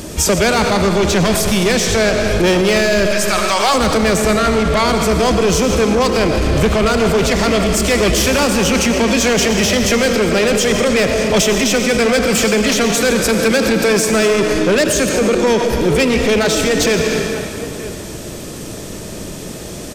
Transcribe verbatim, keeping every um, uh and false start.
Sobera, Paweł Wojciechowski jeszcze nie wystartował, natomiast za nami bardzo dobry rzut tym młotem w wykonaniu Wojciecha Nowickiego. Trzy razy rzucił powyżej osiemdziesięciu metrów, w najlepszej próbie osiemdziesiąt jeden metrów siedemdziesiąt cztery centymetry, to jest najlepszy w tym roku wynik na świecie.